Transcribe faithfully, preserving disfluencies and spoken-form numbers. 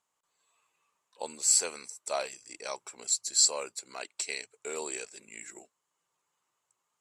On the seventh day the alchemists decided to make camp earlier than usual.